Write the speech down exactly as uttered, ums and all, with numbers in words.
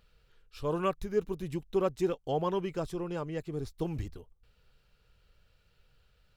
শরণার্থীদের প্রতি যুক্তরাজ্যের অমানবিক আচরণে আমি একেবারে স্তম্ভিত।